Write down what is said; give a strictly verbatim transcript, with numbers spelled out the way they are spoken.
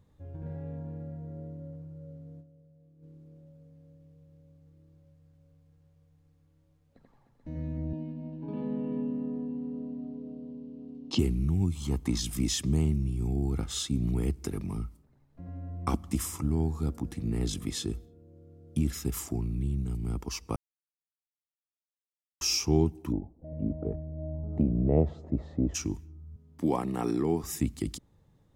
Κι ενώ για τη σβησμένη όρασή μου έτρεμα, απ' τη φλόγα που την έσβησε ήρθε φωνή να με αποσπάσει. Σώτου, είπε, την αίσθησή σου που αναλώθηκε και